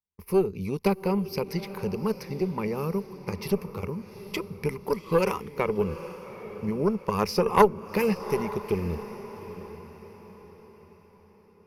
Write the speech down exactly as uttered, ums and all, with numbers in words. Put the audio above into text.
وٕ یوٗتاہ کم سطحٕچ خدمت ہٕنٛدِ معیارُک تجربہٕ کرُن چھُ بالکل حٲران کروُن۔ میون پارسل آو غلط طریقہٕ تُلنہٕ۔